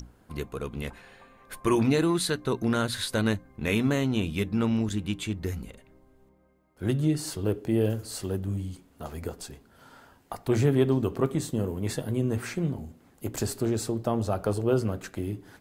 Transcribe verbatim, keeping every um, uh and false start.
pravděpodobně. V průměru se to u nás stane nejméně jednomu řidiči denně. Lidi slepě sledují navigaci. A to, že vědou do protisměru, oni se ani nevšimnou. I přesto, že jsou tam zákazové značky,